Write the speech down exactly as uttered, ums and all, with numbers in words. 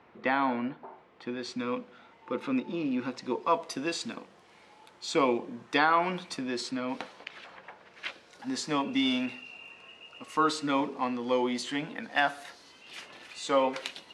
down to this note, but from the E you have to go up to this note. So down to this note, this note being a first note on the low E string, an F. So